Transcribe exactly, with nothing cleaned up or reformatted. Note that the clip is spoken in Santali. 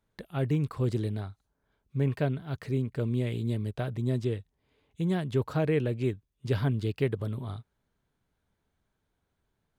ᱟᱹᱰᱤᱧ ᱠᱷᱚᱡ ᱞᱮᱱᱟ, ᱢᱮᱱᱠᱷᱟᱱ ᱟᱹᱠᱷᱨᱤᱧ ᱠᱟᱹᱢᱤᱭᱟᱹ ᱤᱧᱮ ᱢᱮᱛᱟᱫᱤᱧᱟᱹ ᱡᱮ ᱤᱧᱟᱹᱜ ᱡᱚᱠᱷᱟ ᱨᱮ ᱞᱟᱹᱜᱤᱫ ᱡᱟᱦᱟᱱ ᱡᱮᱠᱮᱴ ᱵᱟᱹᱱᱩᱜᱼᱟ ᱾